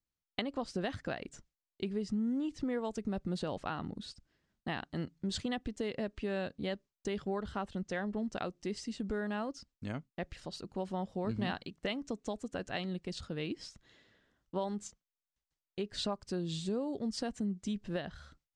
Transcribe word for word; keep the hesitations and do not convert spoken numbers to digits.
En ik was de weg kwijt. Ik wist niet meer wat ik met mezelf aan moest. Nou ja, en misschien heb je, te- heb je, je hebt, tegenwoordig gaat er een term rond, de autistische burn-out. Ja. Heb je vast ook wel van gehoord. Mm-hmm. Nou ja, ik denk dat dat het uiteindelijk is geweest. Want ik zakte zo ontzettend diep weg.